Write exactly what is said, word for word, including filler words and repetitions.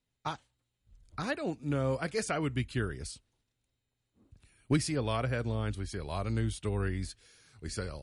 I I don't know. I guess I would be curious. We see a lot of headlines. We see a lot of news stories. We see a,